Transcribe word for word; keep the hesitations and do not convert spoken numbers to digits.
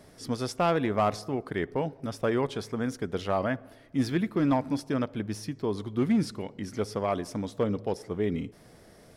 smo zastavili varstvo ukrepov nastajajoče slovenske države in z veliko enotnostjo na plebiscitu zgodovinsko izglasovali samostojno pot Sloveniji.